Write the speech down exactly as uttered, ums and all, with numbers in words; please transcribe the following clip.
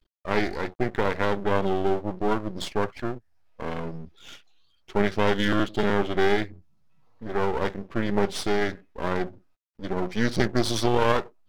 I, I think I have gone a little overboard with the structure. Um, twenty-five years, ten hours a day, you know, I can pretty much say, I, you know, if you think this is a lot,